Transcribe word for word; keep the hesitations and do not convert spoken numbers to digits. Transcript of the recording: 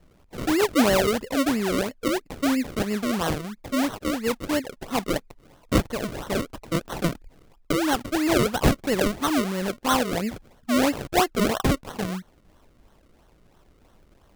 He was married in the year eighteen seventy-nine to Mister Richard Public, Mister Estate Teaching. He went to live after the honeymoon at Byron, near Sparkle, Oxford.